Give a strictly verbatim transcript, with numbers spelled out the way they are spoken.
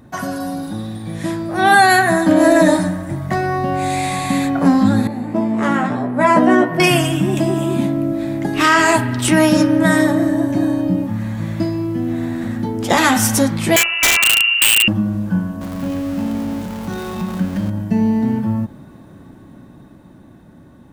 I'd rather be a dreamer, just a dream.